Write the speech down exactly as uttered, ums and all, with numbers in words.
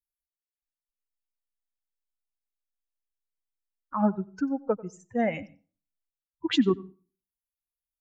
아, 노트북과 비슷해. 혹시 노,